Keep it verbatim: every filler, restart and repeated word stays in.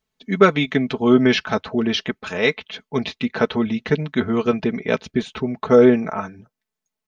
Überwiegend römisch-katholisch geprägt und die Katholiken gehören dem Erzbistum Köln an.